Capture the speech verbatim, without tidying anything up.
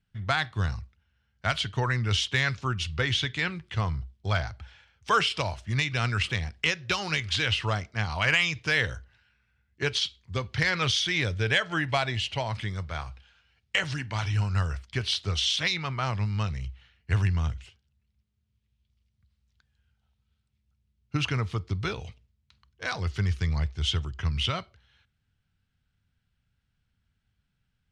background. That's according to Stanford's Basic Income Lab. First off, you need to understand, it don't exist right now. It ain't there. It's the panacea that everybody's talking about. Everybody on earth gets the same amount of money every month. Who's going to foot the bill? Well, if anything like this ever comes up,